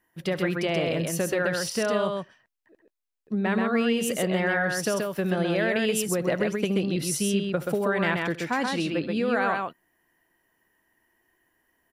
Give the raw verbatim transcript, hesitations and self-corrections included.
every day. And so there are still memories and there are still familiarities with everything that you see before and after tragedy, but you are out